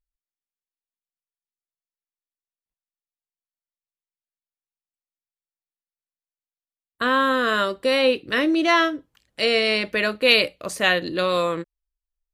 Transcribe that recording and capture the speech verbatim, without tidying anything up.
Ah, ok. Ay, mira. Eh, pero qué, o sea, lo